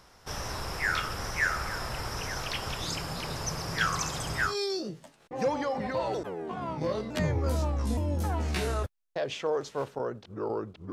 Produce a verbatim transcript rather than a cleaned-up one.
Yo, yo, yo! My name is Cool. Have shorts for for a nerd.